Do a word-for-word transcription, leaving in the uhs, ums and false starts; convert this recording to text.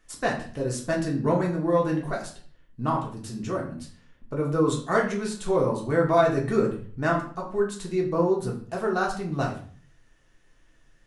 Spent, that is spent in roaming the world in quest, not of its enjoyments, but of those arduous toils whereby the good mount upwards to the abodes of everlasting life.